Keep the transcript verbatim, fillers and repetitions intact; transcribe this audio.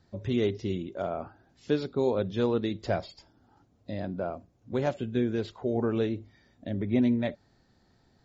a P A T, uh, physical agility test. And uh, we have to do this quarterly, and beginning next